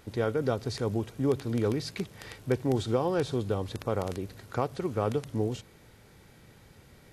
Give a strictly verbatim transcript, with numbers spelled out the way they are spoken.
gadā tas jau būtu ļoti lieliski, bet mūsu galvenais uzdevums ir parādīt, ka katru gadu mūsu